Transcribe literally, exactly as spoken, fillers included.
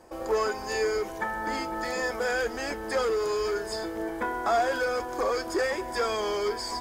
Bonjour, eat them and McDonald's. I love potatoes.